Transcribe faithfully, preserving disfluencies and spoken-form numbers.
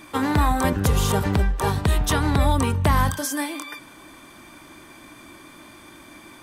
moment tu šachota, čo mu mi táto sneh.